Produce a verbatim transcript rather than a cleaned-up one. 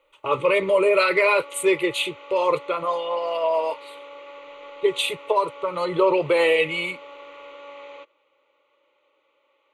Avremo le ragazze che ci portano, che ci portano i loro beni